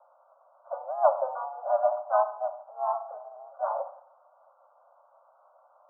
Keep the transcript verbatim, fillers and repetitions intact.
Can you recommend me a restaurant that's near Soon Lee Drive?